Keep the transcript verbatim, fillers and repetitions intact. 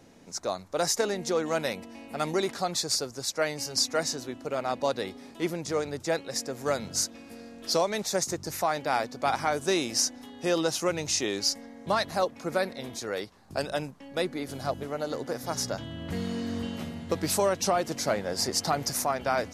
It's gone. But I still enjoy running, and I'm really conscious of the strains and stresses we put on our body, even during the gentlest of runs. So I'm interested to find out about how these heel-less running shoes might help prevent injury and, and maybe even help me run a little bit faster. But before I try the trainers, it's time to find out